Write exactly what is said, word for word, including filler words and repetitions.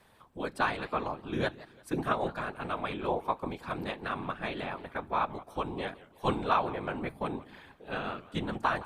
หัวใจแล้วก็หลอดเลือดซึ่งทางองค์การอนามัยโลกเขาก็มีคำแนะนำมาให้แล้วนะครับว่าบุคคลเนี่ยคนเราเนี่ยมันไม่ควรกินน้ำตาล